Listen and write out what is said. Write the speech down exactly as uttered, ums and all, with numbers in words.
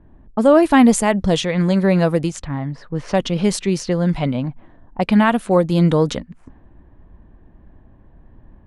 Although I find a sad pleasure in lingering over these times, with such a history still impending, I cannot afford the indulgence.